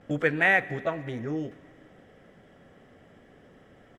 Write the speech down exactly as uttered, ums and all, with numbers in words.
กูเป็นแม่กูต้องมีลูก